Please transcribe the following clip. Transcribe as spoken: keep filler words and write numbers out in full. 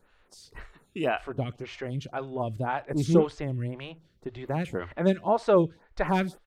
yeah. for Doctor Strange. I love that. It's mm-hmm. so Sam Raimi to do that. True. And then also to have